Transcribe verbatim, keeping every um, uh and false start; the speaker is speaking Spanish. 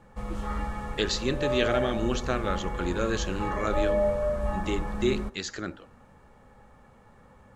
El siguiente diagrama muestra las localidades en un radio de de Scranton.